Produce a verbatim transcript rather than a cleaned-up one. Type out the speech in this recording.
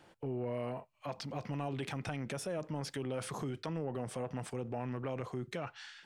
Och att, att man aldrig kan tänka sig att man skulle förskjuta någon för att man får ett barn med blödarsjuka.